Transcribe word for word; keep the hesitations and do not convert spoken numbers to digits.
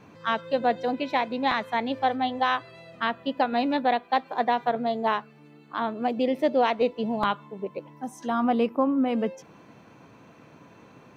आपके बच्चों की शादी में आसानी फरमाएंगा, आपकी कमाई में बरकत अदा फरमाएंगा। मैं दिल से दुआ देती हूँ आपको बेटे। अस्सलाम वालेकुम। मैं बच्ची